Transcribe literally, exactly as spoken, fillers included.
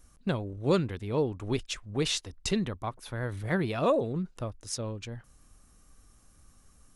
No wonder the old witch wished the tinder box for her very own, thought the soldier.